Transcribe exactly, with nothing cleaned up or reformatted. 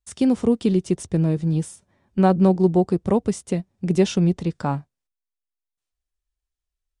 скинув руки, летит спиной вниз, на дно глубокой пропасти, где шумит река.